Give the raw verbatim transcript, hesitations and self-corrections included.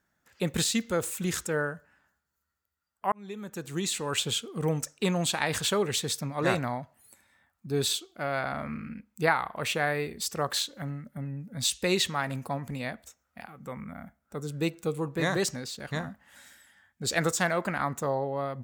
In principe vliegt er unlimited resources rond in onze eigen solar system alleen ja. al. Dus um, ja, als jij straks een, een, een space mining company hebt, ja, dan uh, dat is big, dat wordt big ja. business, zeg ja. maar. Dus, en dat zijn ook een aantal uh,